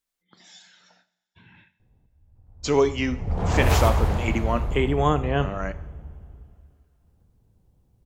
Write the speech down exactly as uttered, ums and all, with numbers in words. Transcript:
So what, you finished off with an eighty-one? eighty-one, yeah. All right.